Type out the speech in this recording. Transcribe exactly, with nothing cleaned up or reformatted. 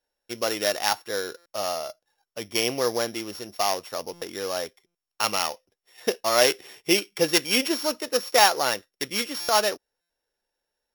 anybody that after uh, a game where Wemby was in foul trouble that you're like, I'm out. All right? He, because if you just looked at the stat line, if you just saw that